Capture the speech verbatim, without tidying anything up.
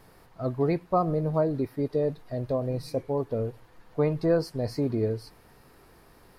Agrippa meanwhile defeated Antony's supporter, Quintius Nasidius.